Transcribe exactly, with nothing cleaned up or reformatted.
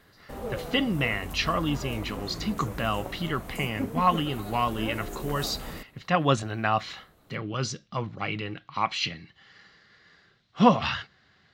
The Thin Man, Charlie's Angels, Tinkerbell, Peter Pan, Wally and Wally, and of course, if that wasn't enough, there was a write-in option. Oh,